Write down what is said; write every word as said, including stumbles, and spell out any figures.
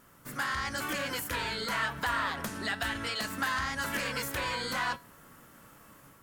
Manos tienes que lavar, lavarte las manos tienes que lavar.